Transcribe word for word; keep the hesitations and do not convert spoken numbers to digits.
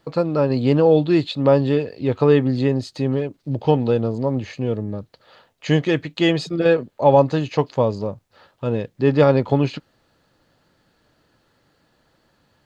Zaten de hani yeni olduğu için bence yakalayabileceğin Steam'i bu konuda en azından düşünüyorum ben. Çünkü Epic Games'in de avantajı çok fazla. Hani dedi hani konuştuk